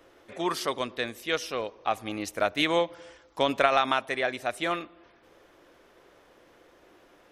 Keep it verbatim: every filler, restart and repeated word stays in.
recurso contencioso administrativo contra la materialización